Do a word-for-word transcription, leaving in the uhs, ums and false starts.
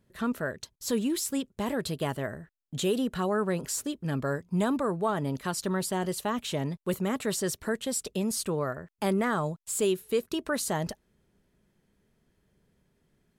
comfort, so you sleep better together. J D Power ranks Sleep Number number one in customer satisfaction with mattresses purchased in-store. And now, save fifty percent